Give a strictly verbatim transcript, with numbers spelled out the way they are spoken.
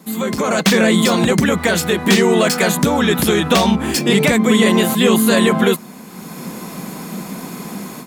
Свой город и район, люблю каждый переулок, каждую улицу и дом. И как бы я ни злился, люблю